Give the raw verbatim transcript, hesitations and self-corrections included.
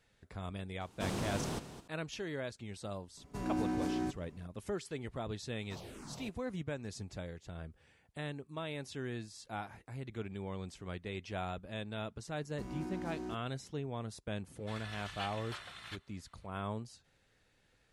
And the Outbackcast. And I'm sure you're asking yourselves a couple of questions right now. The first thing you're probably saying is, Steve, where have you been this entire time? And my answer is, uh, I had to go to New Orleans for my day job. And uh, besides that, do you think I honestly want to spend four and a half hours with these clowns?